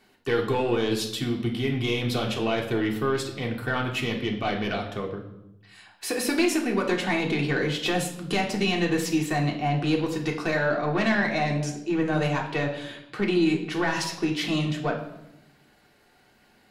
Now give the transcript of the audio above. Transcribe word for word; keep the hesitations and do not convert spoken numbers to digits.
Their goal is to begin games on July thirty-first and crown a champion by mid-October. So, so basically what they're trying to do here is just get to the end of the season and be able to declare a winner, and even though they have to pretty drastically change what